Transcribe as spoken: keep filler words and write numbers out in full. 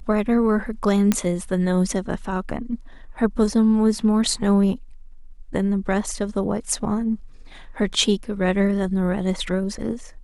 Brighter were her glances than those of a falcon. Her bosom was more snowy than the breast of the white swan, her cheek redder than the reddest roses.